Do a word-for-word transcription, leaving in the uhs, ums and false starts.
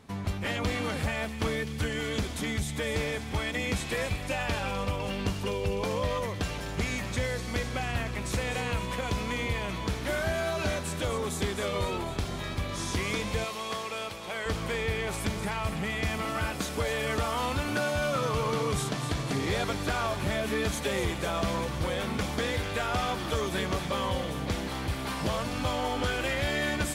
And we were halfway through the two-step when he stepped down on the floor. He jerked me back and said, I'm cutting in. Girl, let's do-si-do. She doubled up her fist and caught him right square on the nose. Every dog has its day, dog, when the big dog throws him a bone. One moment in